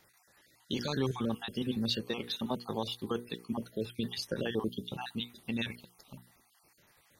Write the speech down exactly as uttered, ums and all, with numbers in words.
Igal juhul on need inimesed erksamad ja vastuvõtlikumad kosmilistele jõududele ning energiatele.